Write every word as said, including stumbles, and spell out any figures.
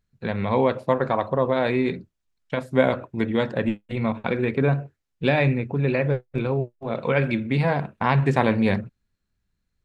لما هو اتفرج على كورة بقى ايه، شاف بقى فيديوهات قديمة وحاجات زي كده، لقى إن كل اللعيبة اللي هو أعجب بيها عدت على الميلان.